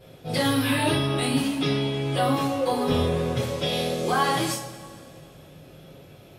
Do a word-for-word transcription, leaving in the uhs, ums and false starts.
Don't hurt me no more. What is